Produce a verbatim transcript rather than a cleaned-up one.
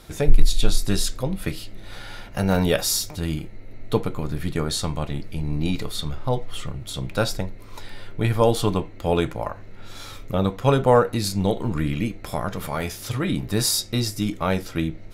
I think it's just this config. And then yes, the topic of the video is somebody in need of some help from some testing. We have also the polybar. Now the polybar is not really part of i three. This is the i three